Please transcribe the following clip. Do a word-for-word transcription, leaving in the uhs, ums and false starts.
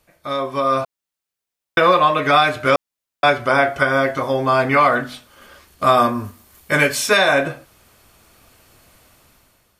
of, uh, you know, and on the guy's belt, the guy's backpack, the whole nine yards. Um, and it said,